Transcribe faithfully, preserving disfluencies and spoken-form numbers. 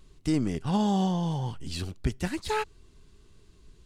Mais oh, ils ont pété un câble.